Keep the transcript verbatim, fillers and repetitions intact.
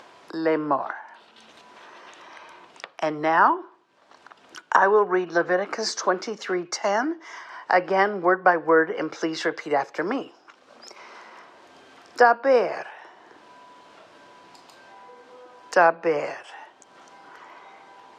Lamar. And now I will read Leviticus twenty-three ten, again word by word, and please repeat after me. Daber, daber.